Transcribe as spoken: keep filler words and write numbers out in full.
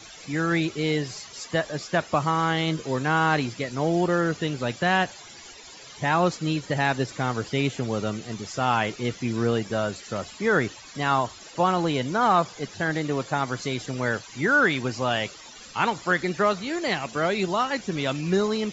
Fury is ste- a step behind or not. He's getting older, things like that. Callis needs to have this conversation with him and decide if he really does trust Fury. Now, funnily enough, it turned into a conversation where Fury was like, I don't freaking trust you now, bro. You lied to me a million